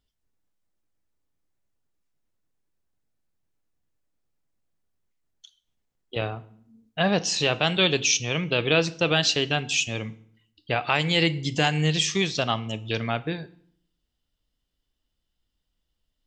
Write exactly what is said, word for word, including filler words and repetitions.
Ya evet, ya ben de öyle düşünüyorum da birazcık da ben şeyden düşünüyorum. Ya aynı yere gidenleri şu yüzden anlayabiliyorum abi.